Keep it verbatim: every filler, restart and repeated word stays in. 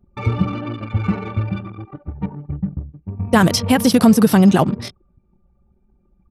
Damit herzlich willkommen zu Gefangen Glauben.